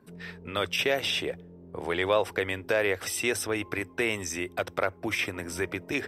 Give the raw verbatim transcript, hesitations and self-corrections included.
но чаще выливал в комментариях все свои претензии от пропущенных запятых